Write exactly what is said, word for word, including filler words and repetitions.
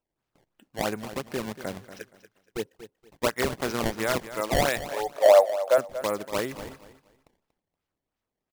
Vale muito a pena, cara. Pra quem não fazer uma viagem pra lá, é, ou pra algum lugar fora do país,